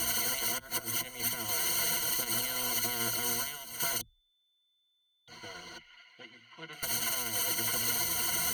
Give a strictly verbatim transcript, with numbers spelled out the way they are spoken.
That you put in the